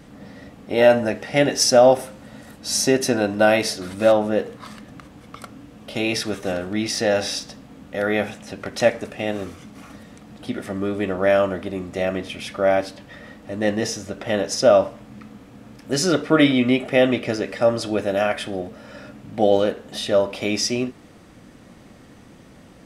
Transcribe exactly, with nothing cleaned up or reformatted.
And the pen itself sits in a nice velvet case with a recessed area to protect the pen and keep it from moving around or getting damaged or scratched. And then this is the pen itself. This is a pretty unique pen because it comes with an actual bullet shell casing.